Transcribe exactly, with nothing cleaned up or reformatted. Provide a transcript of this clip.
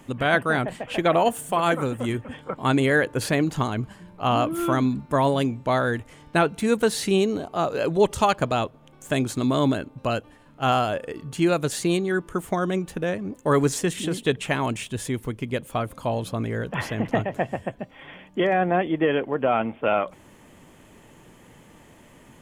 the background. She got all five of you on the air at the same time uh, from Brawling Bard. Now, do you have a scene? Uh, we'll talk about things in a moment, but uh, do you have a scene you're performing today? Or was this just a challenge to see if we could get five calls on the air at the same time? Yeah, no, you did it. We're done, so...